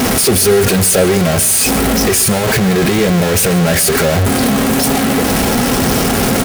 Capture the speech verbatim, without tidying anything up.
It's observed in Sabinas, a small community in northern Mexico.